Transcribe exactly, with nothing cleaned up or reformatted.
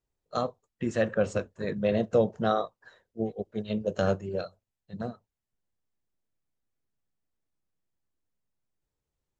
आप डिसाइड कर सकते हैं, मैंने तो अपना वो ओपिनियन बता दिया है ना।